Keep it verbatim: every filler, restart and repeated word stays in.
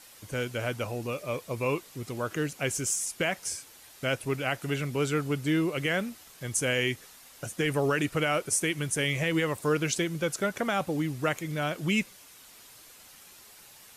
to, that had to hold a, a vote with the workers. I suspect that's what Activision Blizzard would do again and say, they've already put out a statement saying, hey, we have a further statement that's going to come out, but we recognize, we